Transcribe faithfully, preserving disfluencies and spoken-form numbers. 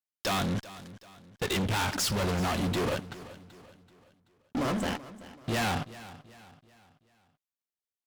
done that impacts whether or not you do it. Love that. Yeah.